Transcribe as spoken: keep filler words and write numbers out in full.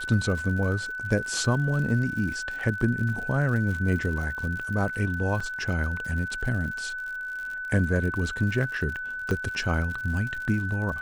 substance of them was that someone in the East had been inquiring of Major Lackland about a lost child and its parents, and that it was conjectured that the child might be Laura.